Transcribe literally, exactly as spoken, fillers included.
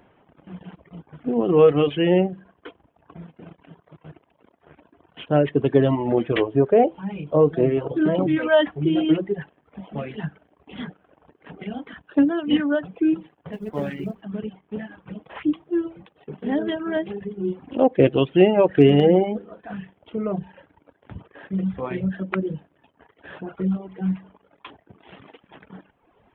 Vamos, Rosy. Sabes que te queremos mucho, Rosy, ¿ok? Ay, ok. I love you, Rusty. Mira, la pelota. I love you, Rusty. Mira la pelota. I love you, Rusty. Ok, Rosy, ok. Chulo. La pelota.